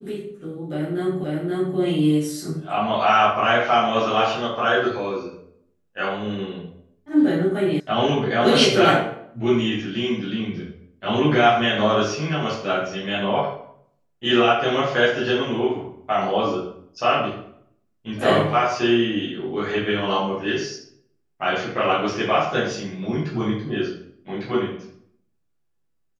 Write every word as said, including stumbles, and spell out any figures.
Bituba, eu não, eu não conheço. A, mo- a praia famosa lá chama Praia do Rosa. É um, Caramba, eu não conheço. é um, lu- é uma Bonito cidade lá. bonito, lindo, lindo. É um lugar menor assim, né? Uma cidadezinha menor. E lá tem uma festa de Ano Novo, famosa, sabe? Então eu É. passei o Réveillon lá uma vez. Aí eu fui pra lá, gostei bastante, assim, muito bonito mesmo. Muito bonito.